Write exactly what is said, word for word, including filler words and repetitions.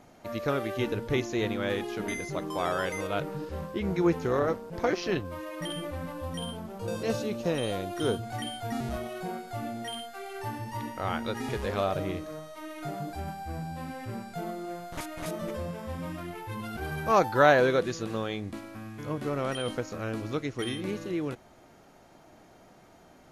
if you come over here to the P C anyway, it should be just like fire red and all that. You can withdraw a potion. Yes, you can. Good. Alright, let's get the hell out of here. Oh, great, we got this annoying. Oh, John, I know Professor Owen was looking for you. He said he wanted.